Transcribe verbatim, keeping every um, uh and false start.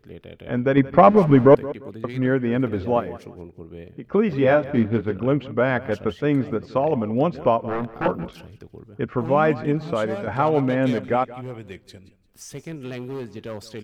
and that he probably wrote near the end of his life. Ecclesiastes is a glimpse back at the things that Solomon once thought were important. It provides insight into how a man that got